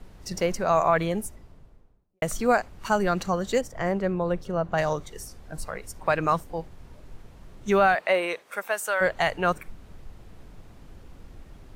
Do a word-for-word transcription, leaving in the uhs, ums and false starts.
today to our audience. Yes, you are a paleontologist and a molecular biologist. I'm sorry, it's quite a mouthful. You are a professor at North